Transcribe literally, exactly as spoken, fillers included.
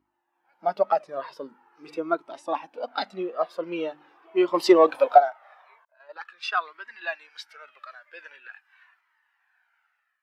ما توقعت اني راح احصل مئتين مقطع الصراحه، توقعت اني احصل مية مية وخمسين واوقف القناه، لكن ان شاء الله باذن الله اني مستمر بالقناه باذن الله.